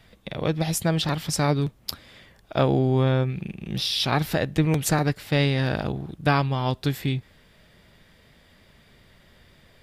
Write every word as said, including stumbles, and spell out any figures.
اوقات بحس ان انا مش عارفه اساعده، او آم، مش عارفه اقدم له مساعده كفايه او دعم عاطفي.